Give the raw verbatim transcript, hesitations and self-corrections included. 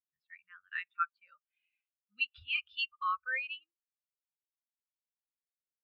right now that I've talked to. We can't keep operating